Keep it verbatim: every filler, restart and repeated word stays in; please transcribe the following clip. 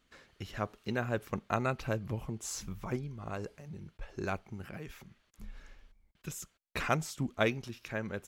Ich habe innerhalb von anderthalb Wochen zweimal einen platten Reifen. Das kannst du eigentlich keinem erzählen.